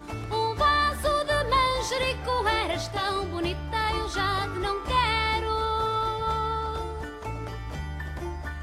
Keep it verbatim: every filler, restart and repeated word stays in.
Um vaso de manjerico, eras tão bonita, eu já te não quero.